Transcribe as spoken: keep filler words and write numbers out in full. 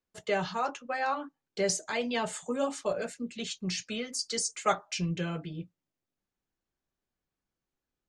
der Hardware des ein Jahr früher veröffentlichten Spiels Destruction Derby.